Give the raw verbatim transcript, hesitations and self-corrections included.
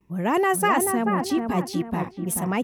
Rana za a samu jifa-jifa bisa maki